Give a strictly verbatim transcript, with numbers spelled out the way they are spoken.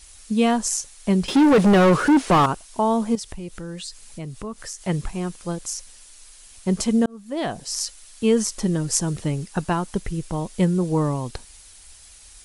Yes, and he would know who bought all his papers and books and pamphlets. And to know this is to know something about the people in the world.